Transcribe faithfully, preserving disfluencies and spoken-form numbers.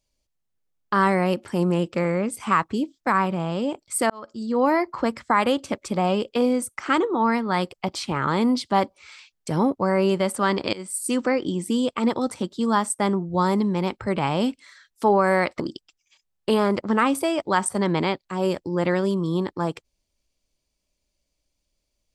All right, Playmakers, happy Friday. So your quick Friday tip today is kind of more like a challenge, but don't worry, this one is super easy and it will take you less than one minute per day for the week. And when I say less than a minute, I literally mean like